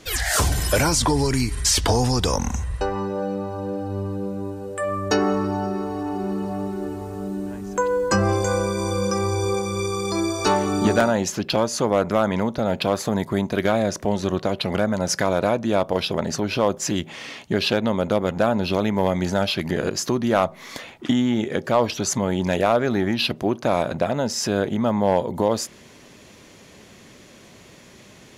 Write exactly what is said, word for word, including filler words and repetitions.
Razgovori s povodom. jedanaest časova, dva minuta na časovniku Intergaja, sponzoru tačnog vremena Skala radija. Poštovani slušalci, još jednom dobar dan, želimo vam iz našeg studija i kao što smo i najavili više puta, danas imamo gost